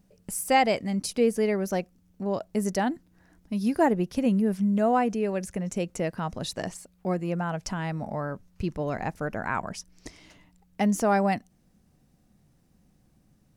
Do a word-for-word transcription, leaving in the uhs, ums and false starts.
said it, and then two days later was like, well, is it done? Like, you got to be kidding. You have no idea what it's going to take to accomplish this, or the amount of time or people or effort or hours. And so I went,